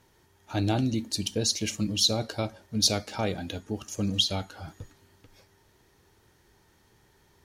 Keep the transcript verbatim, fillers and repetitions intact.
Hannan liegt südwestlich von Osaka und Sakai an der Bucht von Osaka.